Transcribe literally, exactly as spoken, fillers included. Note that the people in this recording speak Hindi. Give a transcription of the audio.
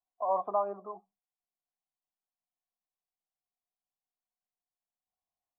और सुनाओ एक दो।